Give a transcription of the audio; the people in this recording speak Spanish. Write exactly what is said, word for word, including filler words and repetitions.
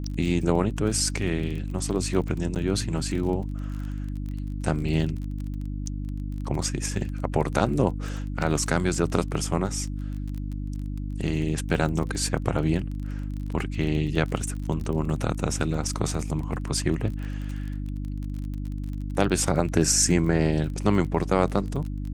Y lo bonito es que no solo sigo aprendiendo yo, sino sigo también, ¿cómo se dice?, aportando a los cambios de otras personas, eh, esperando que sea para bien, porque ya para este punto uno trata de hacer las cosas lo mejor posible. Tal vez antes sí me, pues no me importaba tanto,